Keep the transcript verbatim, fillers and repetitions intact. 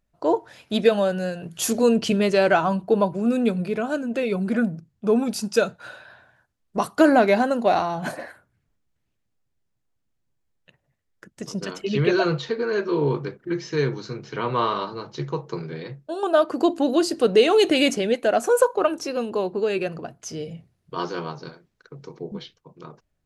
고 이병헌은 죽은 김혜자를 안고 막 우는 연기를 하는데 연기를 너무 진짜 맛깔나게 하는 거야. 그때 진짜 맞아. 재밌게 봤. 김혜자는 최근에도 넷플릭스에 무슨 드라마 하나 찍었던데. 어, 나 그거 보고 싶어. 내용이 되게 재밌더라. 손석구랑 찍은 거 그거 얘기하는 거 맞지? 맞아, 맞아. 그것도 보고 싶어, 나도.